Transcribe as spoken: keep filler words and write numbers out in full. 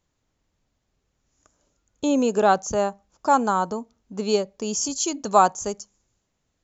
иммиграция в канаду две тысячи двадцать